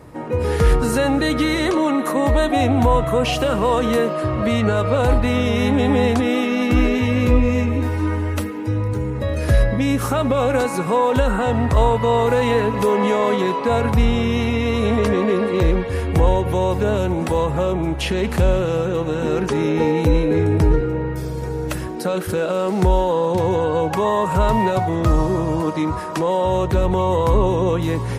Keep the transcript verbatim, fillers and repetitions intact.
زندگیمون کو ببین ما کشته های بی نبردی میمینی، بی خبر از حال هم آواره دنیای دردیم، ما واقعا با هم چه کردیم، تلخ اما با هم نبودیم، ما دمای